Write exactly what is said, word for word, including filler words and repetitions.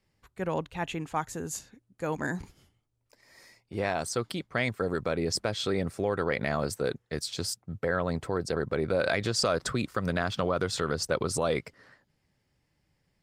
good old catching foxes Gomer. Yeah, so keep praying for everybody, especially in Florida right now, is that it's just barreling towards everybody. The, I just saw a tweet from the National Weather Service that was like,